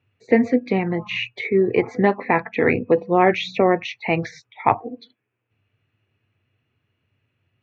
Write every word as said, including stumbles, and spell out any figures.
Extensive damage to its milk factory with large storage tanks toppled.